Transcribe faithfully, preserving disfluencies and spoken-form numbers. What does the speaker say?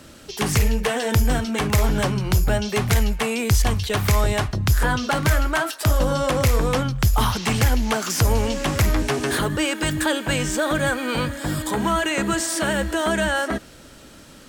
تو زندانم میمانم بندی بندی سن کفایم خم به من مفتون آه دلم مغزون حبیب قلبی زارم خماری بسه دارم